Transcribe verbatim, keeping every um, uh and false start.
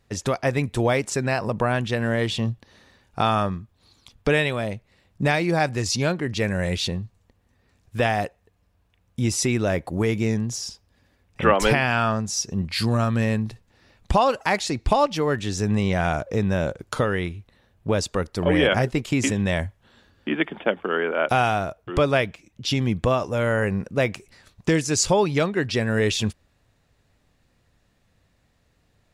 I think Dwight's in that LeBron generation. Um, but anyway, now you have this younger generation that you see like Wiggins, and Drummond. Towns, and Drummond. Paul, actually, Paul George is in the uh, in the Curry, Westbrook, Durant. Oh, yeah. I think he's, he's in there. He's a contemporary of that. Uh, but like Jimmy Butler and like, there's this whole younger generation.